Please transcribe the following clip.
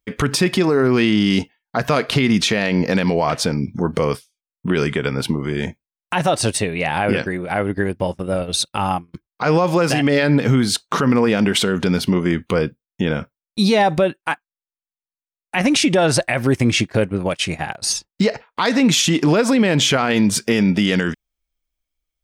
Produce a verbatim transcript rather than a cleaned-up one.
particularly, I thought Katie Chang and Emma Watson were both really good in this movie. I thought so too. Yeah, I would yeah. agree. I would agree with both of those. Um, I love Leslie that, Mann, who's criminally underserved in this movie, but you know. Yeah, but I, I think she does everything she could with what she has. Yeah, I think she Leslie Mann shines in the interview.